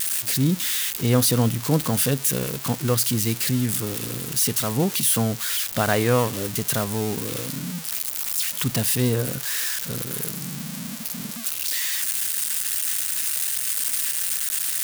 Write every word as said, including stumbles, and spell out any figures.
Et on s'est rendu compte qu'en fait, quand, lorsqu'ils écrivent euh, ces travaux, qui sont par ailleurs euh, des travaux euh, tout à fait euh, euh,